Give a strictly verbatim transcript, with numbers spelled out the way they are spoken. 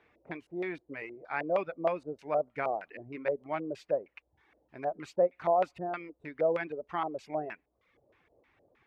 confused me. I know that Moses loved God, and he made one mistake, and that mistake caused him to go into the promised land.